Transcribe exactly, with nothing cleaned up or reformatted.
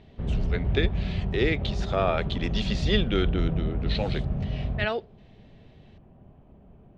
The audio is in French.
souveraineté et qui sera qu'il est difficile de de de de changer. Mais alors